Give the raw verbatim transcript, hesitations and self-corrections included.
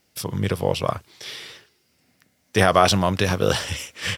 for midterforsvar. Det har bare som om, det har været